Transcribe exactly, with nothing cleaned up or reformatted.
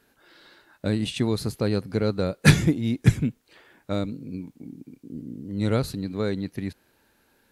из чего состоят города. И не раз, и не два, и не три